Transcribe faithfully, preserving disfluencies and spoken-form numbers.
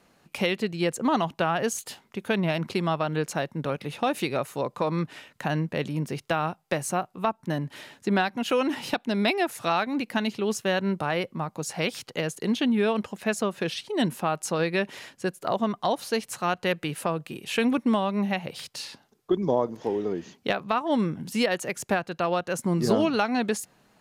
Kälte, die jetzt immer noch da ist, die können ja in Klimawandelzeiten deutlich häufiger vorkommen. Kann Berlin sich da besser wappnen? Sie merken schon, ich habe eine Menge Fragen, die kann ich loswerden bei Markus Hecht. Er ist Ingenieur und Professor für Schienenfahrzeuge, sitzt auch im Aufsichtsrat der B V G. Schönen guten Morgen, Herr Hecht. Guten Morgen, Frau Ulrich. Ja, warum, Sie als Experte, dauert es nun ja. so lange, bis